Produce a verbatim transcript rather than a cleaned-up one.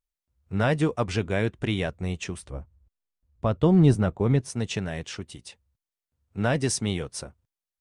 Надю обжигают приятные чувства. Потом незнакомец начинает шутить. Надя смеется.